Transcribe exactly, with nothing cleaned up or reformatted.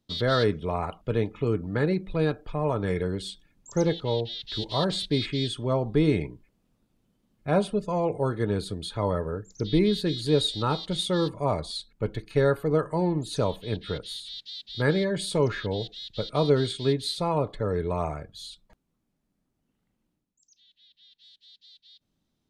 varied lot, but include many plant pollinators critical to our species' well-being. As with all organisms, however, the bees exist not to serve us, but to care for their own self-interests. Many are social, but others lead solitary lives.